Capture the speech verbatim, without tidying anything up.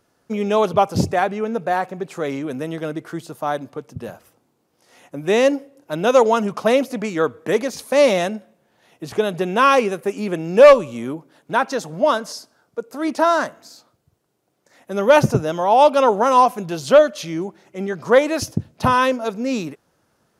you know is about to stab you in the back and betray you, and then you're going to be crucified and put to death. And then another one who claims to be your biggest fan is going to deny you that they even know you, not just once, but three times. And the rest of them are all going to run off and desert you in your greatest time of need.